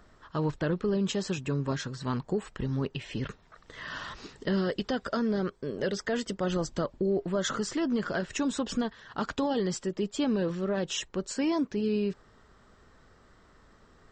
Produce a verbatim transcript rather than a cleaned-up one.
А во второй половине часа ждем ваших звонков в прямой эфир. Итак, Анна, расскажите, пожалуйста, о ваших исследованиях, а в чем, собственно, актуальность этой темы врач-пациент и...